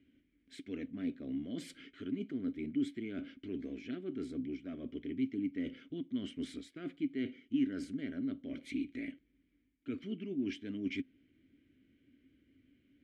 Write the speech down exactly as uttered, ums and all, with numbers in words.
Според Майкъл Мос, хранителната индустрия продължава да заблуждава потребителите относно съставките и размера на порциите. Какво друго ще научи